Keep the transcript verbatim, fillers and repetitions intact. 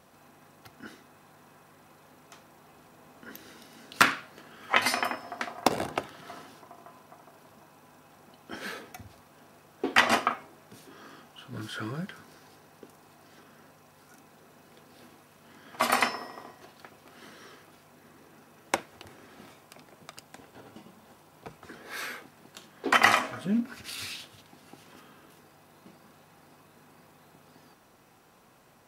So one side. In.